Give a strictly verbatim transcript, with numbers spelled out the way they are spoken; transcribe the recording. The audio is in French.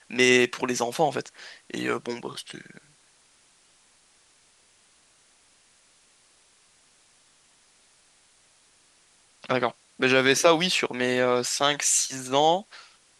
mais pour les enfants en fait. Et euh, bon, bah, c'était. D'accord. Mais j'avais ça, oui, sur mes euh, cinq six ans.